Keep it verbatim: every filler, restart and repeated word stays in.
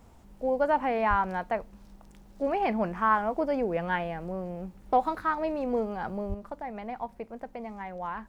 กูก็จะพยายามนะแต่กูไม่เห็นหนทางแล้วกูจะอยู่ยังไงอ่ะมึงโต๊ะข้างๆไม่มีมึงอ่ะมึงเข้าใจไหมในออฟฟิศมันจะเป็นยังไงวะ